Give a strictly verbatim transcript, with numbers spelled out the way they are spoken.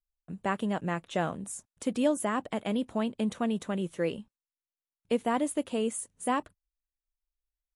backing up Mac Jones, to deal Zapp at any point in twenty twenty-three. If that is the case, Zapp